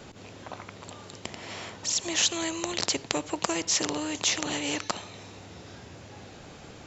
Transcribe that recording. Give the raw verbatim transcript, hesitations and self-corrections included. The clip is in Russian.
смешной мультик попугай целует человека